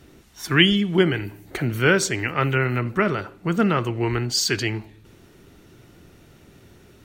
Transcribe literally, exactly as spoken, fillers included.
Three women conversing under an umbrella with another woman sitting.